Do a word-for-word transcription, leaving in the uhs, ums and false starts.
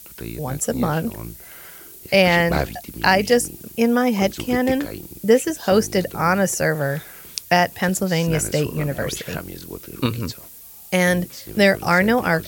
once a month. And I just, in my headcanon, this is hosted on a server at Pennsylvania State University. Mm-hmm. And there are no ar-